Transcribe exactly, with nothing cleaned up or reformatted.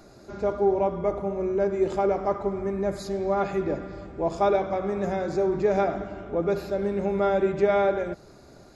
اتقوا ربكم الذي خلقكم من نفس واحدة وخلق منها زوجها وبث منهما رجالا